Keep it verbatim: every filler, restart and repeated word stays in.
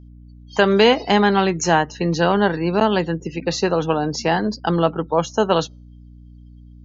També hem analitzat fins a on arriba la identificació dels valencians amb la proposta de les